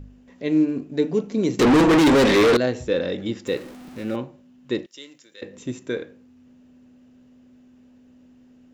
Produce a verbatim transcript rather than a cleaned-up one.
And the good thing is that nobody even realized that I give that, you know, that chain to that sister.